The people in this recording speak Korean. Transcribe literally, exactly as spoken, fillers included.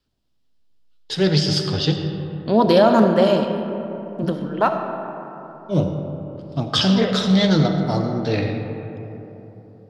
트래비스 스캇이? 어, 내 하나인데. 너 몰라? 어. 난 칸예, 칸예는 아는데,